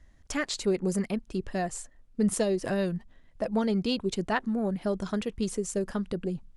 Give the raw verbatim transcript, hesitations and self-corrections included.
Attached to it was an empty purse, Monceux's own, that one indeed which at that morn held the hundred pieces so comfortably.